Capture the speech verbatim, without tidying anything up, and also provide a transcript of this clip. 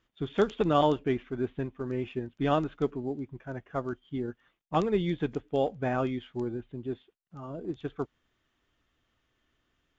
So search the knowledge base for this information. It's beyond the scope of what we can kind of cover here. I'm going to use the default values for this and just, uh, it's just for